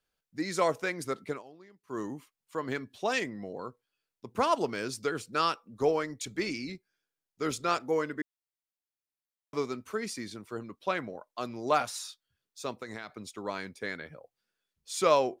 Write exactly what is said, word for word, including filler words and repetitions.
These are things that can only improve from him playing more. The problem is there's not going to be, there's not going to be other than preseason for him to play more unless something happens to Ryan Tannehill. So